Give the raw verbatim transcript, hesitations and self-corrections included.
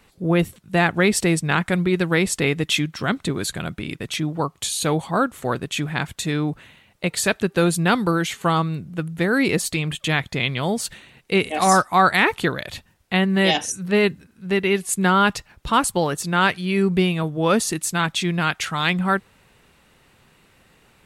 with that race day is not going to be the race day that you dreamt it was going to be, that you worked so hard for, that you have to accept that those numbers from the very esteemed Jack Daniels it, yes. are are accurate. And that, yes. that that it's not possible. It's not you being a wuss. It's not you not trying hard.